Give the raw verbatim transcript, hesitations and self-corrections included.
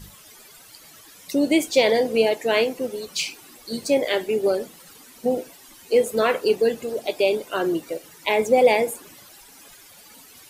Through this channel, we are trying to reach each and everyone who is not able to attend our meetup, as well as